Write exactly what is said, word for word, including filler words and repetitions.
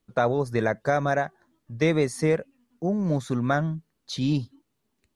portavoz de la Cámara debe ser un musulmán chií.